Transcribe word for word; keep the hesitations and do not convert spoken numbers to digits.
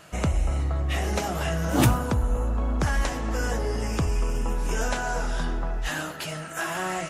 I believe you. How can I